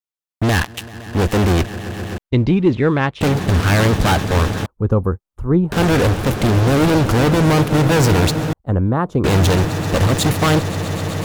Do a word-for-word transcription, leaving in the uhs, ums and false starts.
Match with Indeed. Indeed is your matching and hiring platform with over three hundred fifty million global monthly visitors and a matching engine that helps you find